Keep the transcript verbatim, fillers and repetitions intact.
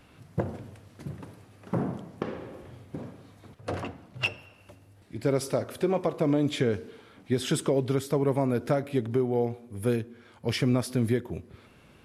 I teraz tak, w tym apartamencie jest wszystko odrestaurowane tak, jak było w osiemnastym wieku.